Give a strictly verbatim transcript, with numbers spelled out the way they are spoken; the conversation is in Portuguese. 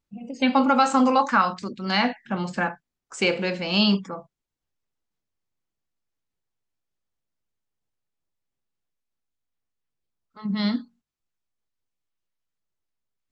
Você tem comprovação do local, tudo, né? Pra mostrar que você ia pro evento. Uhum.